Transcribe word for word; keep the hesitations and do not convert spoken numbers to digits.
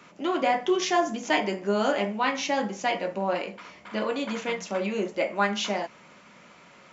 no there are two shells beside the girl and one shell beside the boy. The only difference for you is that one shell.